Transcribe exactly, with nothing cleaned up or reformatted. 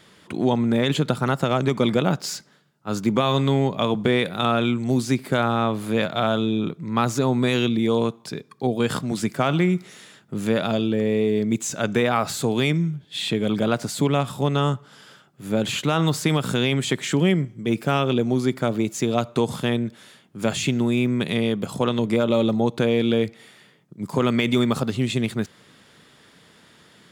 הוא המנהל של תחנת הרדיו גלגלץ, אז דיברנו הרבה על מוזיקה ועל מה זה אומר להיות עורך מוזיקלי, ועל מצעדי העשורים שגלגלץ עשו לאחרונה, ועל שלל נושאים אחרים שקשורים בעיקר למוזיקה ויצירת תוכן, והשינויים בכל הנוגע לעולמות האלה, מכל המדיומים החדשים שנכנסים.